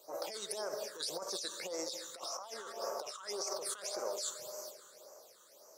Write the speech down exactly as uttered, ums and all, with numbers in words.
will pay them as much as it pays the higher, the highest professionals.